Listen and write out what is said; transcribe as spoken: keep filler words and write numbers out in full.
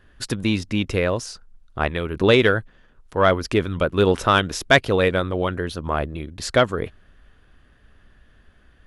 Most of these details I noted later, for I was given but little time to speculate on the wonders of my new discovery.